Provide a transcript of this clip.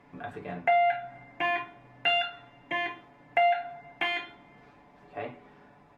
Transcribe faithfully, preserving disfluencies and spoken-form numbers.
F again. Okay,